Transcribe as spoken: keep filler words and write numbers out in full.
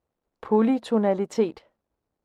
Polytonalitet